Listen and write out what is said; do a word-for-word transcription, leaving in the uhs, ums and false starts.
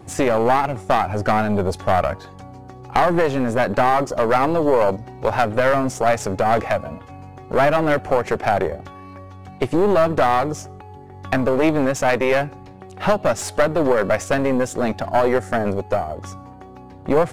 See, a lot of thought has gone into this product. Our vision is that dogs around the world will have their own slice of dog heaven, right on their porch or patio. If you love dogs and believe in this idea, help us spread the word by sending this link to all your friends with dogs. Your